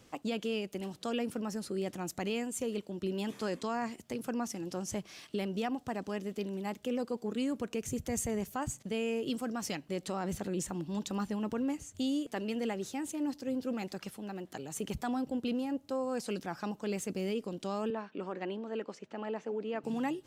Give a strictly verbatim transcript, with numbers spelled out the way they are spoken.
ya que tenemos toda la información subida a transparencia y el cumplimiento de toda esta información. Entonces, la enviamos para poder determinar qué es lo que ha ocurrido y por qué existe ese desfase de información. De hecho, a veces realizamos mucho más de uno por mes y también de la vigencia de nuestros instrumentos, que es fundamental. Así que estamos en cumplimiento, eso lo trabajamos con el S P D y con todos los organismos del ecosistema de la seguridad comunal